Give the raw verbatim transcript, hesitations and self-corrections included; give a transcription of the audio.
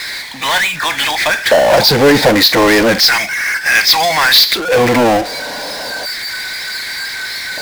bloody good little folk tale. That's a very funny story, and it's um, it's almost a little